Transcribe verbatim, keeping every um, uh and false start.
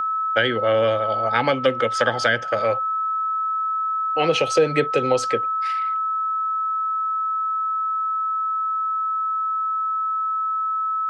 أيوه آه، عمل ضجة بصراحة ساعتها آه. وأنا شخصيًا جِبت الماسك ده.